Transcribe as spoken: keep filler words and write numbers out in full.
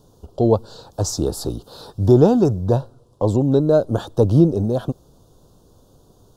القوى السياسية. دلالة ده أظن إننا محتاجين إن إحنا